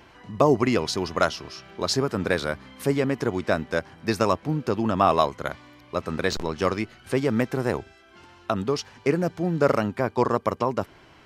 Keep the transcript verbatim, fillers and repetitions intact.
Va obrir els seus braços. La seva tendresa feia metre vuitanta des de la punta d'una mà a l'altra. La tendresa del Jordi feia metre deu. Ambdós eren a punt d'arrencar a córrer per tal de